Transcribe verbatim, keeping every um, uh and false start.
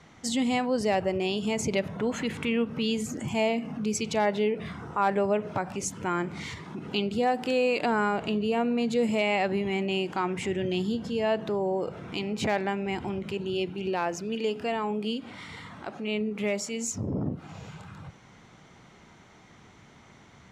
जो हैं वो ज़्यादा नहीं है, सिर्फ टू फिफ्टी रुपीज़ है DC charger all over Pakistan. India के आ, इंडिया में जो है अभी मैंने काम शुरू नहीं किया, तो इंशाल्लाह मैं उनके लिए भी लाजमी लेकर आऊँगी अपने ड्रेसेस।